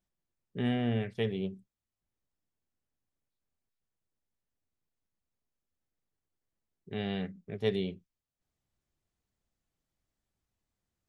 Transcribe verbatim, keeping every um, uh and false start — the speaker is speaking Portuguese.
Hum, entendi. Hum, entendi.